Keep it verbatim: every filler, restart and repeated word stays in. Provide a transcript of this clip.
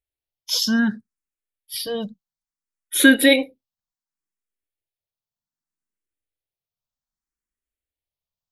吃吃吃惊。